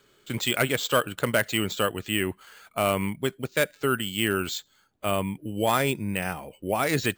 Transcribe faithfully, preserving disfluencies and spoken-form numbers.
To, I guess start come back to you and start with you. Um, with with that thirty years, um, why now? Why is it